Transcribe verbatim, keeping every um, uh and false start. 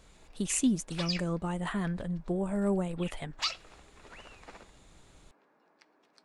He seized the young girl by the hand and bore her away with him.